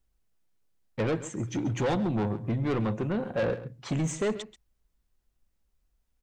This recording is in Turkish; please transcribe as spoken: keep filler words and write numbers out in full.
Evet, Jo- John mu? Bilmiyorum adını. Ee, kilise